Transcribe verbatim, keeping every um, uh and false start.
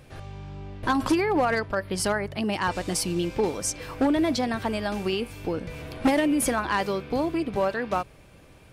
Ang Clearwater Park Resort ay may apat na swimming pools. Una na dyan ang kanilang wave pool. Meron din silang adult pool with water bubble.